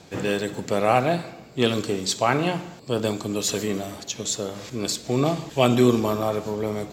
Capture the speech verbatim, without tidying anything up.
De recuperare, el încă e în Spania, vedem când o să vină ce o să ne spună. Van de Urman are probleme